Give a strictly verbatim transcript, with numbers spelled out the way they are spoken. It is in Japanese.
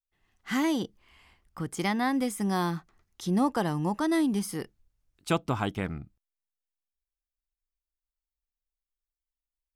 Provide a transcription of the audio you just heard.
はい、こちらなんですが、昨日から動かないんです。ちょっと拝見。